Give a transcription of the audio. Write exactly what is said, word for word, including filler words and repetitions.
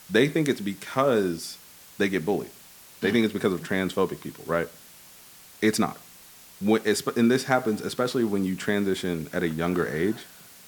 they think it's because they get bullied. They mm-hmm. think it's because of transphobic people, right? It's not. When, it's, and this happens especially when you transition at a younger age.